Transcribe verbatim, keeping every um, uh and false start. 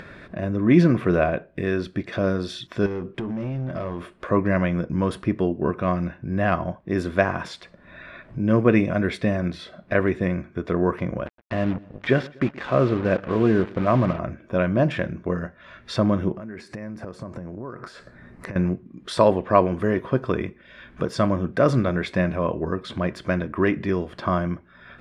And the reason for that is because the domain of programming that most people work on now is vast. Nobody understands everything that they're working with. And just because of that earlier phenomenon that I mentioned, where someone who understands how something works can solve a problem very quickly, but someone who doesn't understand how it works might spend a great deal of time